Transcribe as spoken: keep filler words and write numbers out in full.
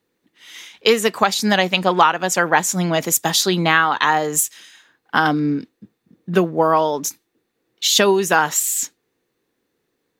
is a question that I think a lot of us are wrestling with, especially now as um, the world shows us